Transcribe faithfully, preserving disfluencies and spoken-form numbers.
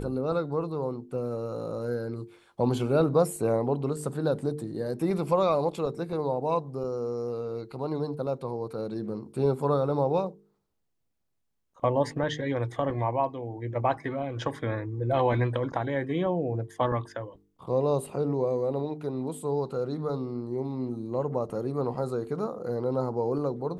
خلي بالك برضو هو انت يعني، هو مش الريال بس يعني، برضو لسه في الاتليتي. يعني تيجي تتفرج على ماتش الاتليتي مع بعض آه، كمان يومين ثلاثة هو تقريبا، تيجي نتفرج عليه مع بعض. خلاص ماشي، ايوه نتفرج مع بعض، ويبقى ابعت لي بقى نشوف من القهوة اللي انت قلت عليها دي ونتفرج سوا. خلاص حلو أوي. أنا ممكن بص، هو تقريبا يوم الأربع تقريبا وحاجة زي كده يعني، أنا هبقى أقول لك برضو